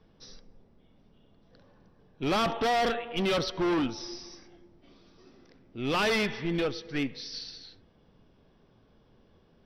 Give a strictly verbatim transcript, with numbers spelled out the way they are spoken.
Laughter in your schools, life in your streets.